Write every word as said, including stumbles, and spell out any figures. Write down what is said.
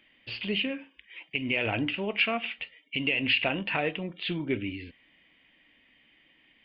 Östliche in der Landwirtschaft, in der Instandhaltung zugewiesen.